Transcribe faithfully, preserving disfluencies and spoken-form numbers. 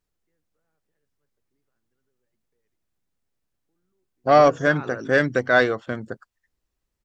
اه، فهمتك فهمتك، ايوه فهمتك.